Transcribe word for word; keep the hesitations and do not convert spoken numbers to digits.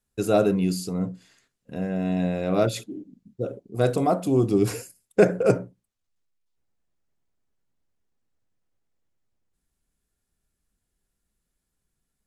pesada nisso, né? É, eu acho que vai tomar tudo.